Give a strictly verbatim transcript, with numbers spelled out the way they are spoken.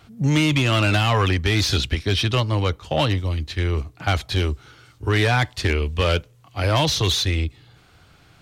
maybe on an hourly basis because you don't know what call you're going to have to react to. But I also see